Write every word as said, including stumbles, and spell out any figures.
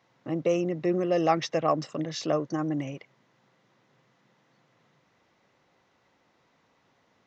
Mijn benen bungelen langs de rand van de sloot naar beneden.